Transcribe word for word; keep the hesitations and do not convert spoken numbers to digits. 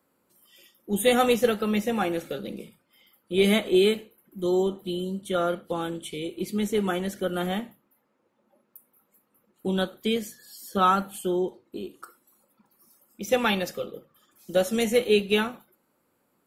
उसे हम इस रकम में से माइनस कर देंगे। ये है एक दो तीन चार पाँच छः, इसमें से माइनस करना है उनतीस सात सौ एक, इसे माइनस कर दो। दस में से एक गया